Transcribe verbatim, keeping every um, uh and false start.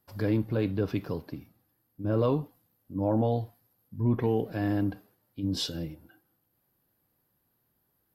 Gameplay difficulty: mellow, normal, brutal and insane.